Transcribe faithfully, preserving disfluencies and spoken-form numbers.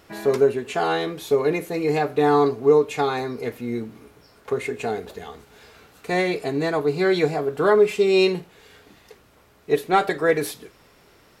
So there's your chimes. So anything you have down will chime if you push your chimes down. Okay, and then over here you have a drum machine. It's not the greatest